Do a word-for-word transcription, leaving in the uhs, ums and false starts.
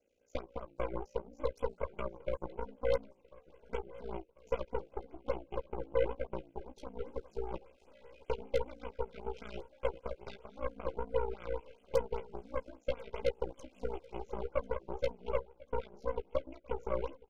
sản phẩm và lối sống dựa trên cộng đồng ở vùng nông thôn. Đồng thời, giải thưởng cũng thúc đẩy việc đổi mới và bền vững trong lĩnh vực du lịch. Tính đến năm hai không hai hai, tổng cộng đã có hơn bảy mươi ngôi làng từ gần bốn mươi quốc gia đã được tổ chức du lịch thế giới công nhận với danh hiệu làng du lịch tốt nhất thế giới.